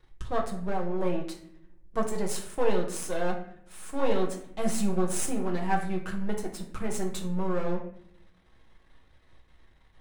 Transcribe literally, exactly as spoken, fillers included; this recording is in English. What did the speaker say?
Plot well laid, but it is foiled, sir, foiled, as you will see when I have you committed to prison tomorrow.